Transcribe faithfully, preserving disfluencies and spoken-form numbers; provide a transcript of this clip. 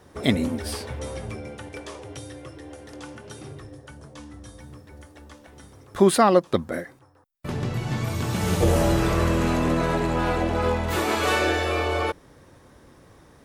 innings. Pusa at the bay.